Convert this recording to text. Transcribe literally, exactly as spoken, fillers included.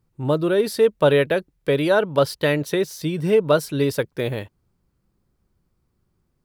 मदुरई से पर्यटक Periyar bus stand से सीधे बस ले सकते हैं।